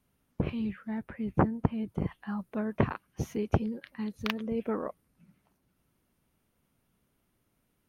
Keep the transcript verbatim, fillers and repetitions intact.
He represented Alberta sitting as a Liberal.